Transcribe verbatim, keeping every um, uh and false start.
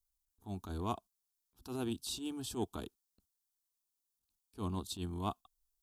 今回は再びチーム紹介。今日のチームは